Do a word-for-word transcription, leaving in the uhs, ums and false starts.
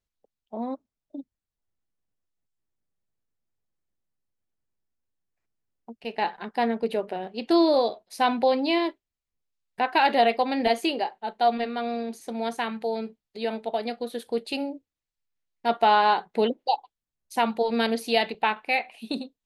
Oh, oke Kak, akan aku coba. Itu samponya Kakak ada rekomendasi nggak? Atau memang semua sampo yang pokoknya khusus kucing, apa boleh kok sampo manusia dipakai?